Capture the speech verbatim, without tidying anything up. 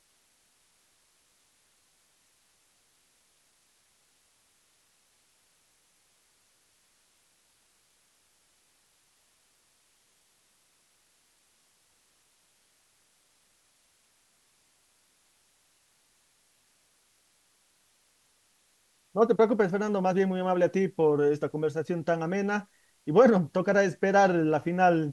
No te preocupes, Fernando, más bien muy amable a ti por esta conversación tan amena. Y bueno, tocará esperar la final